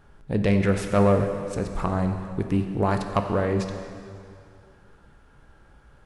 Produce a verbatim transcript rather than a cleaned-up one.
"A dangerous fellow," says Pine, with the light upraised.